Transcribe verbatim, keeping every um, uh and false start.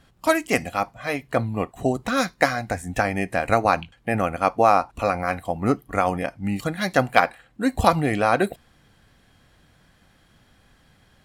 ข้อที่เจ็ดนะครับให้กำหนดโควต้าการตัดสินใจในแต่ละวันแน่นอนนะครับว่าพลังงานของมนุษย์เราเนี่ยมีค่อนข้างจำกัดด้วยความเหนื่อยล้าด้วย